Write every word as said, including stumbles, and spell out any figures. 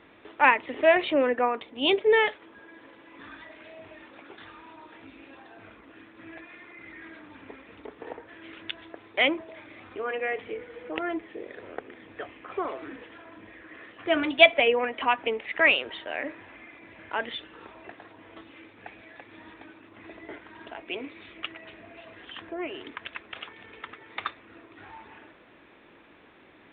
Alright, so first you want to go onto the internet. Then you want to go to find films dot com. Then when you get there, you want to type in Scream. So I'll just type in Scream.